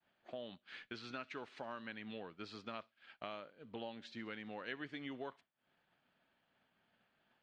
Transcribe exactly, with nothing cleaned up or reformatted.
home. This is not your farm anymore. This is not uh, belongs to you anymore. Everything you work